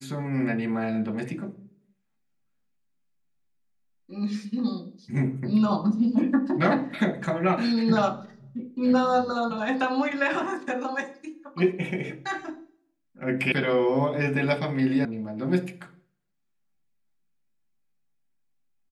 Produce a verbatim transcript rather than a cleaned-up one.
¿Es un animal doméstico? No, ¿No? ¿Cómo no? no, no, no, no, está muy lejos de ser doméstico. Ok, pero es de la familia animal doméstico.